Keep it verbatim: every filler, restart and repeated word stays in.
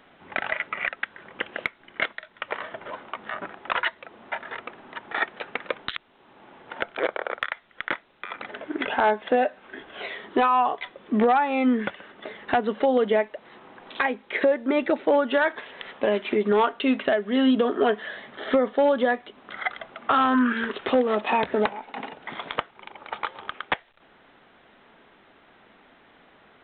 That's it. Now, Brian has a full eject. I could make a full eject, but I choose not to because I really don't want. For a full eject, um, let's pull a pack of that.